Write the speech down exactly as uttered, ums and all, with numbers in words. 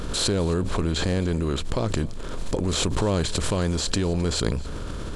sailor put his hand into his pocket, but was surprised to find the steel missing.